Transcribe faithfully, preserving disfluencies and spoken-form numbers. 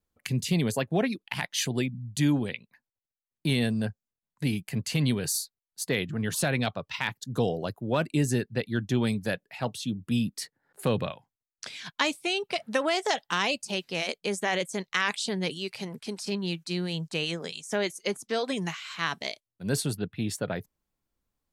continuous? Like, what are you actually doing in the continuous stage when you're setting up a packed goal? Like, what is it that you're doing that helps you beat FOBO? I think the way that I take it is that it's an action that you can continue doing daily. So it's it's building the habit. And this was the piece that I